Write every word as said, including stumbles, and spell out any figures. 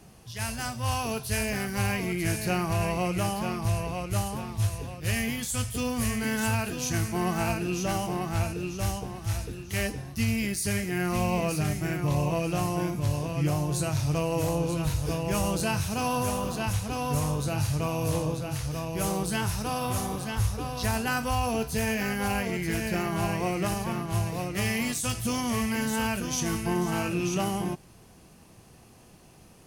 جلوات حیات حالا ای ستون عرش محلا قدیسه عالم بالا یا زهرا یا زهرا یا زهرا یا زهرا جلوات حیات حالا ای ستون عرش محلا